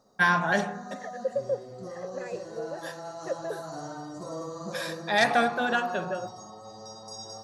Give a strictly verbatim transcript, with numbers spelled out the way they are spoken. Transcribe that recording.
À vậy. Ê, tôi tôi đang tưởng tượng